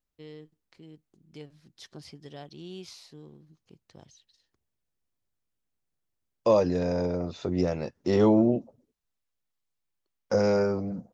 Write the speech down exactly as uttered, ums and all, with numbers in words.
que devo desconsiderar isso? O que é que tu achas? Olha, Fabiana, eu